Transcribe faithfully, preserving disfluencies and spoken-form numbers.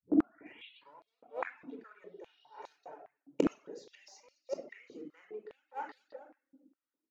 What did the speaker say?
És una espècie endèmica d'Àfrica.